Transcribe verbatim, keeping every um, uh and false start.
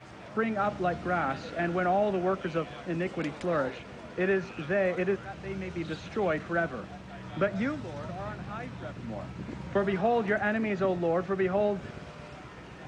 spring up like grass, and when all the workers of iniquity flourish, it is they, it is that they may be destroyed forever. But you, Lord, are on high forevermore. For behold your enemies, O Lord, for behold